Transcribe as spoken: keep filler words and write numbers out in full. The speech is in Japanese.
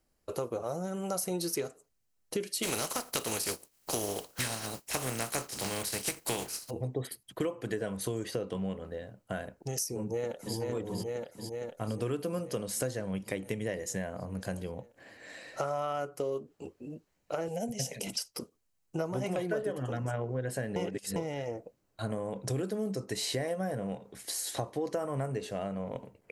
多分あんな戦術やってるチームなかったと思うんですよ。こういや多分なかったと思いますね。結構本当クロップ出たのもそういう人だと思うので、はい。ですよね。すごいですね。ねあのドルトムントのスタジアムを一回行ってみたいですね。あんな感じも。あーとあれ何でしたっけ？ちょっと名前が今スタジアムの名前を思い出さないんだけどですね。あのドルトムントって試合前のサポーターの何でしょうあの